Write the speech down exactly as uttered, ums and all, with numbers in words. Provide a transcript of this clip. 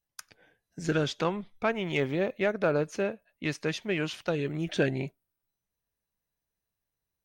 "Zresztą pani nie wie, jak dalece jesteśmy już wtajemniczeni."